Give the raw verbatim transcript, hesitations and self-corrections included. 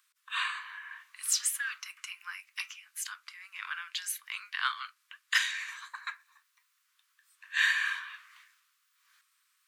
It's just so addicting, like, I can't stop doing it when I'm just laying down.